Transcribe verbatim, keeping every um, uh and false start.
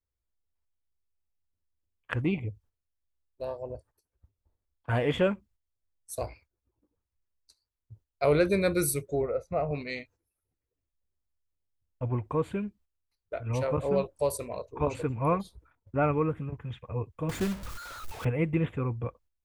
خديجة. لا غلط. عائشة. صح. أولاد النبي الذكور أسمائهم إيه؟ أبو القاسم. لا اللي هو مش أبو- هو قاسم. القاسم على طول، مش أبو قاسم اه. القاسم. لا أنا بقول لك إنه كان اسمه أبو القاسم. وكان إيه، اديني اختيارات بقى.